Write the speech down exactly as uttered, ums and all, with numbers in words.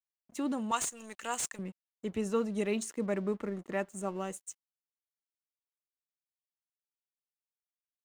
Этюдом масляными красками эпизод героической борьбы пролетариата за власть.